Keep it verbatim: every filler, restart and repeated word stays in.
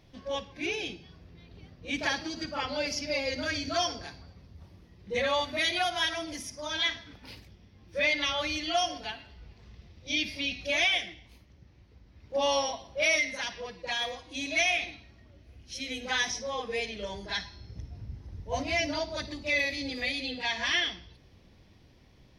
Popi. E tá tudo para nós se ver no ilonga. Deu velho balão escola. Vem na ilonga. E fiquei. Po enza podao ile. Shiringas go very longa. Onge no potu ke rini me iringa ha.